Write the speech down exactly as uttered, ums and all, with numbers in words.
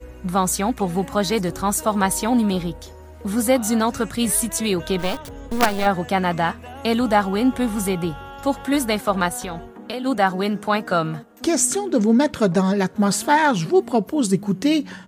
Subventions pour vos projets de transformation numérique. Vous êtes une entreprise située au Québec ou ailleurs au Canada? Hello Darwin peut vous aider. Pour plus d'informations, hello darwin point com. Question de vous mettre dans l'atmosphère, je vous propose d'écouter